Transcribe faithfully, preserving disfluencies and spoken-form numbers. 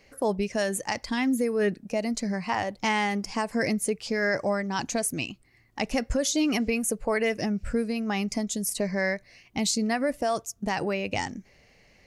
because at times they would get into her head and have her insecure or not trust me. I kept pushing and being supportive and proving my intentions to her, and she never felt that way again.